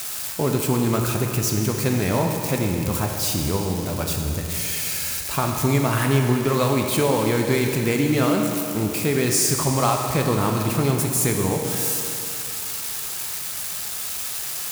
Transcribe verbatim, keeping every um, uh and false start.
오늘도 좋은 일만 가득했으면 좋겠네요. 테리님도 같이요 라고 하시는데, 단풍이 많이 물들어가고 있죠. 여의도에 이렇게 내리면 음, 케이비에스 건물 앞에도 나무들이 형형색색으로